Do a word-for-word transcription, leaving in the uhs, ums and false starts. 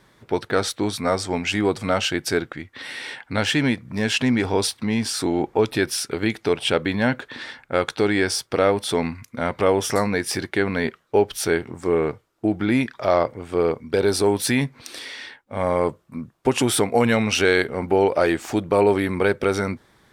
podcastu s názvom Život v našej cirkvi. Našimi dnešnými hostmi sú otec Viktor Čabiňák, ktorý je správcom pravoslavnej cirkevnej obce v Ubli a v Berezovci. Počul som o ňom, že bol aj futbalovým reprezentantom